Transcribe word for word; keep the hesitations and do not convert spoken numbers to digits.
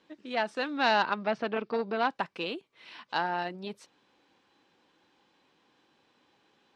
Já jsem eh, ambasadorkou byla taky, eh, nic